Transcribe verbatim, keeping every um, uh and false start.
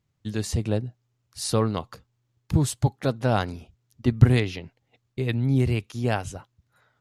de Cegléd, Szolnok, półspokładani, Debrecen et Nyíregyháza.